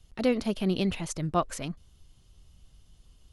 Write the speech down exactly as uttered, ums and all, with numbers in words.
I don't take any interest in boxing.